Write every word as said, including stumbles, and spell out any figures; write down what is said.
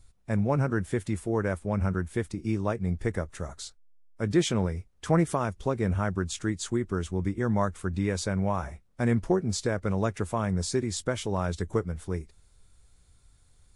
and one hundred fifty Ford F one fifty E Lightning pickup trucks. Additionally, twenty-five plug-in hybrid street sweepers will be earmarked for D S N Y, an important step in electrifying the city's specialized equipment fleet.